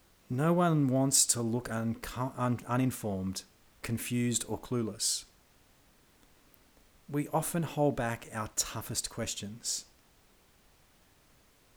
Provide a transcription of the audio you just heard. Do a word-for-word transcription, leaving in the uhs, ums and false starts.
No one wants to look un- un- uninformed, confused, or clueless. We often hold back our toughest questions.